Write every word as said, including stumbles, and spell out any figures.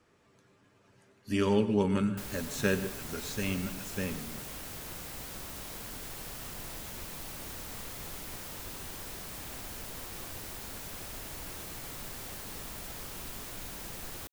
The old woman had said the same thing.